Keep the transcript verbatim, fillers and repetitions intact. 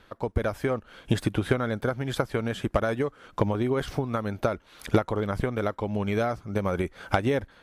La cooperación institucional entre administraciones y para ello, como digo, es fundamental la coordinación de la Comunidad de Madrid. Ayer